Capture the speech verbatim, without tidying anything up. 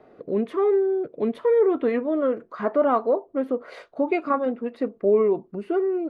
온천, 온천으로도 일본을 가더라고. 그래서 거기 가면 도대체 뭘, 무슨